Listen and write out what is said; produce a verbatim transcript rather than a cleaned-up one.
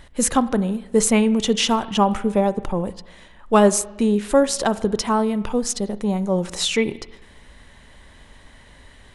His company, the same which had shot Jean Prouvaire the poet, was the first of the battalion posted at the angle of the street.